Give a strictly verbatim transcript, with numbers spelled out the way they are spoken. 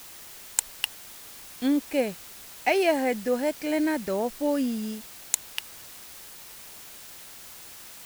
Nke eye he do heklẽ na dɔwɔƒewo yiyi.